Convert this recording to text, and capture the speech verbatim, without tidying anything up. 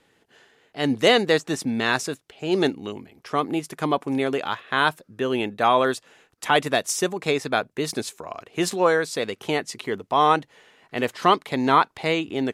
And then there's this massive payment looming. Trump needs to come up with nearly a half billion dollars tied to that civil case about business fraud. His lawyers say they can't secure the bond, and if Trump cannot pay in the